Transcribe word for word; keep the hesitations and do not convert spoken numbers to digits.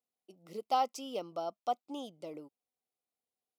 ಘೃತಾಚಿ ಎಂಬ ಪತ್ನಿಯಿದ್ದಳು.